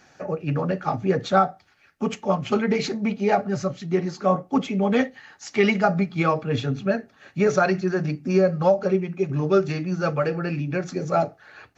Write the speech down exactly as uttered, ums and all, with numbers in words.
और इन्होंने काफी अच्छा कुछ कंसोलिडेशन भी किया अपने सब्सिडियरीज का और कुछ इन्होंने स्केलिंग अप भी किया ऑपरेशंस में। ये सारी चीजें दिखती है। नौ करीब इनके ग्लोबल जेबीज है बड़े बड़े लीडर्स के साथ,